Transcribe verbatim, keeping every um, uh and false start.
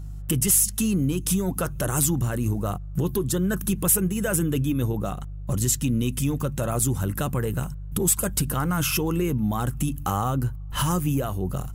कि जिसकी नेकियों का तराजू भारी होगा वो तो जन्नत की पसंदीदा जिंदगी में होगा, और जिसकी नेकियों का तराजू हल्का पड़ेगा तो उसका ठिकाना शोले मारती आग हाविया होगा।